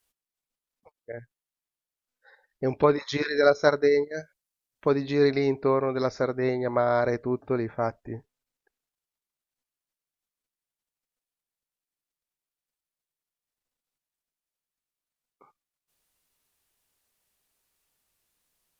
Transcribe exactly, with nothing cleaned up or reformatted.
Ok. E un po' di giri della Sardegna? Un po' di giri lì intorno della Sardegna, mare, tutto lì fatti.